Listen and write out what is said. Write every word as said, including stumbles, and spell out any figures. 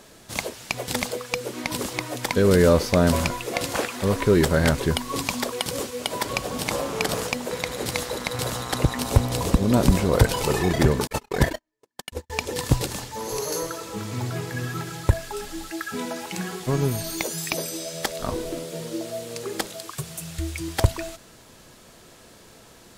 Stay away, yellow slime. I will kill you if I have to. I will not enjoy it, but it will be over quickly. What is... Oh.